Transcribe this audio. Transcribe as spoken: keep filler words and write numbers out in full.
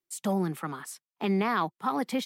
stolen from us. And now, politicians